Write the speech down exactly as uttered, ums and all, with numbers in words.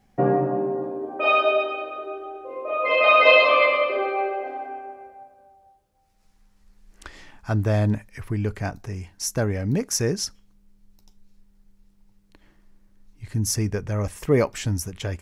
And then if we look at the stereo mixes, you can see that there are three options that J